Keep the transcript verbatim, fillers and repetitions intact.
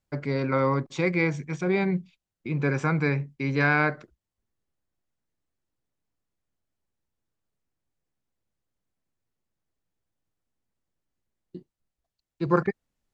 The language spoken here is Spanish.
que lo cheques. Está bien interesante y ya. ¿Y por qué?